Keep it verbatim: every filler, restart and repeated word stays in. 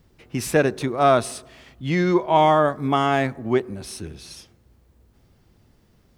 He said it to us, "You are my witnesses."